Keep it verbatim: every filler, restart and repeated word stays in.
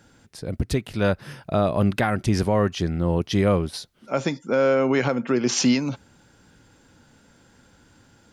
in particular uh, on guarantees of origin or G Os? I think uh, we haven't really seen